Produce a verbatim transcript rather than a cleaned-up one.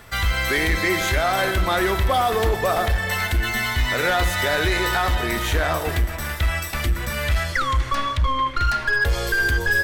Ты печаль мою палуба, раскали о причал.